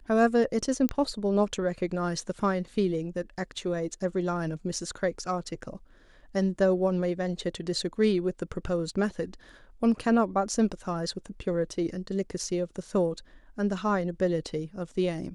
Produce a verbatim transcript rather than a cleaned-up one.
However, it is impossible not to recognise the fine feeling that actuates every line of Missus Craik's article, and though one may venture to disagree with the proposed method, one cannot but sympathise with the purity and delicacy of the thought, and the high nobility of the aim.